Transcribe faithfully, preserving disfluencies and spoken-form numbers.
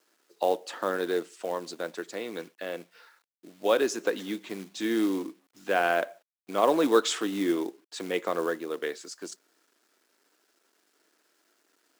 alternative forms of entertainment. And what is it that you can do that not only works for you to make on a regular basis? Because